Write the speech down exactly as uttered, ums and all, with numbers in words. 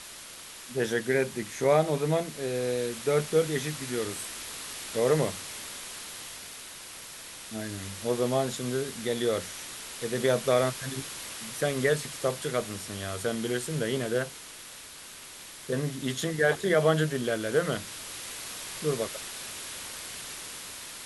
Teşekkür ettik. Şu an o zaman e, dört dört eşit gidiyoruz. Doğru mu? Aynen. O zaman şimdi geliyor. Edebiyatla aran senin, sen gerçi kitapçı kadınsın ya. Sen bilirsin de yine de senin için gerçi yabancı dillerle değil mi? Dur bakalım.